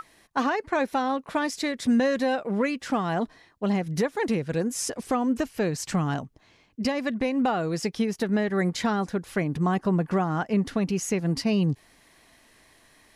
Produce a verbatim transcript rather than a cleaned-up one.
A high-profile Christchurch murder retrial will have different evidence from the first trial. David Benbow is accused of murdering childhood friend Michael McGrath in twenty seventeen.